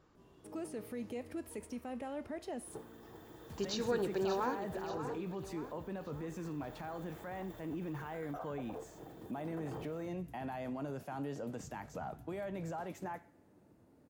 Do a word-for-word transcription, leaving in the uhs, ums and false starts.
Exclusive free gift with sixty-five dollars purchase. Ты чего не поняла? I was able to open up a business with my childhood friend and even hire employees. My name is Julian, and I am one of the founders of the Snacks Lab. We are an exotic snack